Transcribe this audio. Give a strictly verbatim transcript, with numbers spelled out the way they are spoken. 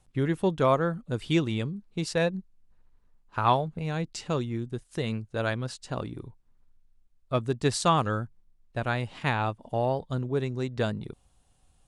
"Beautiful daughter of Helium," he said, "how may I tell you the thing that I must tell you, of the dishonor that I have all unwittingly done you?